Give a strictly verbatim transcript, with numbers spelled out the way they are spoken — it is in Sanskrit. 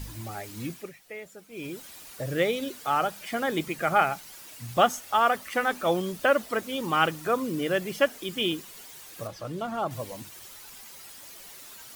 मयि पृष्टे सति रैल् आरक्षणलिपिकः बस् आरक्षणकौण्टर् प्रति मार्गं निरदिशत् इति प्रसन्नः अभवम्।